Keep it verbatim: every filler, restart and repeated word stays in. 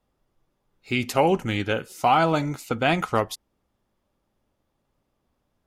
He told me that filing for bankruptcy